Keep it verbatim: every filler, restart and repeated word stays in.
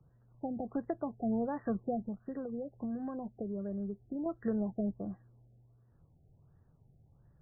Santa Cruz de Castañeda surgió hace siglo diez como un monasterio benedictino cluniacense.